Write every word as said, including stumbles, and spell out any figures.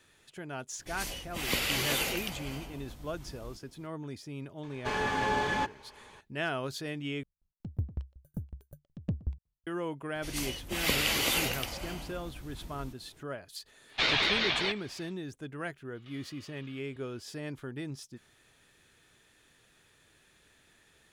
Astronaut Scott Kelly to have aging in his blood cells that's normally seen only after ten years. Now, San Diego zero gravity experiment to see how stem cells respond to stress. Katrina Jameson is the director of U C San Diego's Sanford Institute.